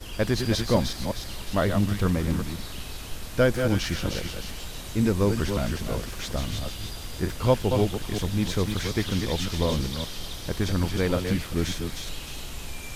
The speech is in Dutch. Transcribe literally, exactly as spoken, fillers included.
Het is riskant, maar ik moet het ermee doen. Tijd voor een sigaret. In de rokersruimte wel te verstaan. Dit krappe hok is nog niet zo verstikkend als gewoonlijk. Het is er nog relatief rustig.